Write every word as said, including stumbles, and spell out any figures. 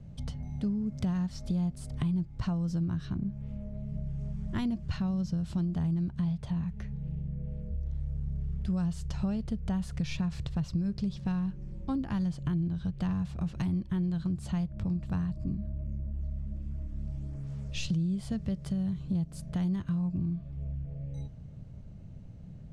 Du darfst jetzt eine Pause machen. Eine Pause von deinem Alltag. Du hast heute das geschafft, was möglich war, und alles andere darf auf einen anderen Zeitpunkt warten. Schließe bitte jetzt deine Augen.